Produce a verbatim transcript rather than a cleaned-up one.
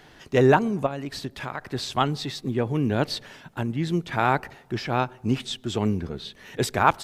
Der langweiligste Tag des zwanzigsten Jahrhunderts. An diesem Tag geschah nichts Besonderes. Es gab